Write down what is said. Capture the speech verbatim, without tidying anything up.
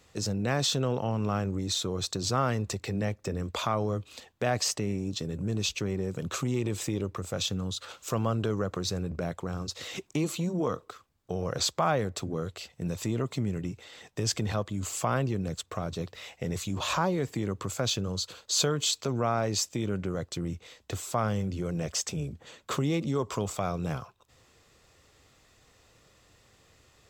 is a national online resource designed to connect and empower backstage and administrative and creative theater professionals from underrepresented backgrounds. If you work or aspire to work in the theater community, this can help you find your next project. And if you hire theater professionals, search the Rise Theater Directory to find your next team. Create your profile now.